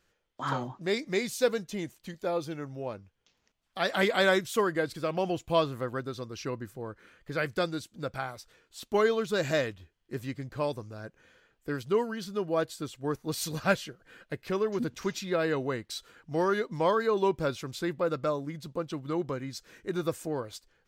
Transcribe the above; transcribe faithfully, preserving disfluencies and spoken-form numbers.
Wow. So May May seventeenth, two thousand one. I, I, I'm sorry, guys, because I'm almost positive I've read this on the show before, because I've done this in the past. Spoilers ahead, if you can call them that. There's no reason to watch this worthless slasher. A killer with a twitchy eye awakes. Mario, Mario Lopez from Saved by the Bell leads a bunch of nobodies into the forest.